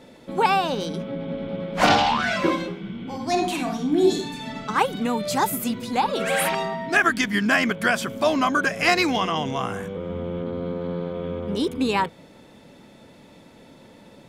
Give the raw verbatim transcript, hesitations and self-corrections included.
Way. When can we meet? I know just the place. Never give your name, address, or phone number to anyone online. Meet me at